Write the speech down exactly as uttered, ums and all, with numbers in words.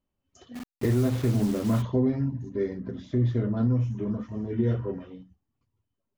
Es la segunda más joven de entre seis hermanos de una familia romaní.